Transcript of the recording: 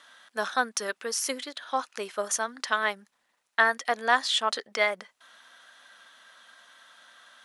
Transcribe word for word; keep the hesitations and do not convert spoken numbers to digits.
The hunter pursued it hotly for some time, and at last shot it dead.